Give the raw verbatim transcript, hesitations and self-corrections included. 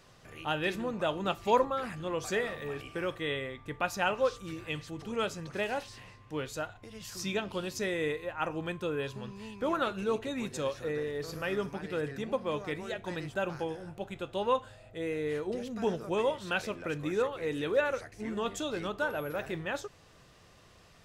a Desmond de alguna forma, no lo sé. eh, Espero que, que pase algo y en futuras entregas pues a, sigan con ese argumento de Desmond. Pero bueno, lo que he dicho, eh, se me ha ido un poquito del tiempo, pero quería comentar un, po un poquito todo. eh, Un buen juego, me ha sorprendido. eh, Le voy a dar un ocho de nota, la verdad que me ha sorprendido.